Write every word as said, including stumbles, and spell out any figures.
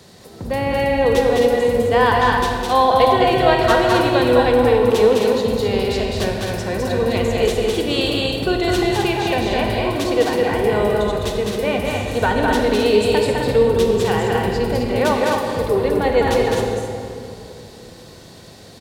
네, 오랜만에 뵙습니다. 어, 애들레이드와 다민을 기반으로 활동해온 류신주의 셰프에서 오늘 에스비에스 티비 푸드 스타쉽 시간에 음식을 많이 알려주셨기 때문에 많은 분들이 스타쉽지로 잘 알고 계실 텐데요. 또 오랜만에 나오셨습니다.